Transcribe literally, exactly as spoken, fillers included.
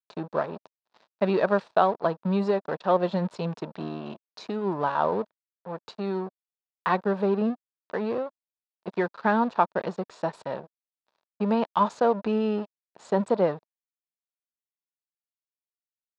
too bright? Have you ever felt like music or television seemed to be too loud or too aggravating for you? If your crown chakra is excessive, you may also be sensitive